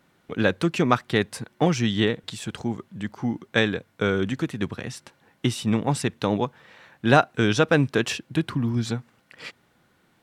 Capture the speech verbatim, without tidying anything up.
la Tokyo Market en juillet, qui se trouve du coup, elle, euh, du côté de Brest. Et sinon, en septembre, la euh, Japan Touch de Toulouse.